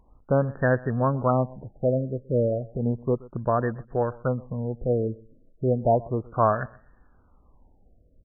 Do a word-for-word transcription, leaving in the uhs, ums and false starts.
Then, casting one glance at the swelling of the sail, beneath which the body of the poor Frenchman reposed, he went back to his car.